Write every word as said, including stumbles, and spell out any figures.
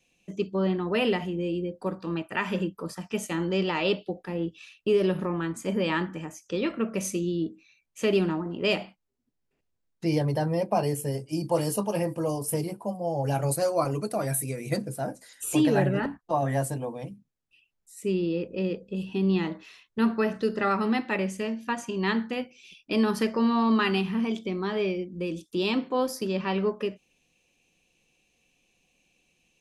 tipo de novelas y de, y de cortometrajes y cosas que sean de la época y, y de los romances de antes. Así que yo creo que sí sería una buena idea. Sí, a mí también me parece. Y por eso, por ejemplo, series como La Rosa de Guadalupe todavía sigue vigente, ¿sabes? Sí, Porque la gente ¿verdad? todavía se lo ve. Sí, e- e- es genial. No, pues tu trabajo me parece fascinante. Eh, no sé cómo manejas el tema de- del tiempo, si es algo que